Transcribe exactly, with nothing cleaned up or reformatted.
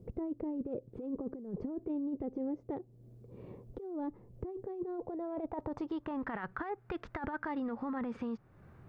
大会で全国の頂点に立ちました。今日は大会が行われた栃木県から帰ってきたばかりの誉選手。